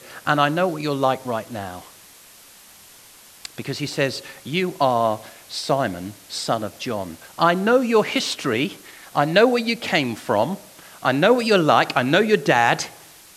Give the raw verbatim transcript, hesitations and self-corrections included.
And I know what you're like right now. Because he says, you are Simon, son of John. I know your history. I know where you came from. I know what you're like. I know your dad.